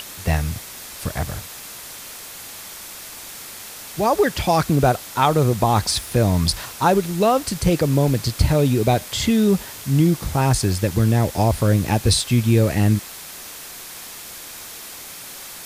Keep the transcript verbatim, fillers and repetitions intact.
them forever. While we're talking about out-of-the-box films, I would love to take a moment to tell you about two new classes that we're now offering at the studio. And